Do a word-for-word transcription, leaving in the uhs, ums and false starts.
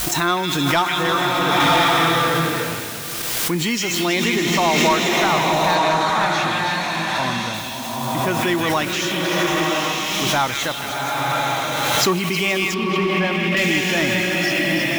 towns and got there. When Jesus landed and saw a large crowd, he had compassion on them because they were like sheep without a shepherd. So he began teaching them many things.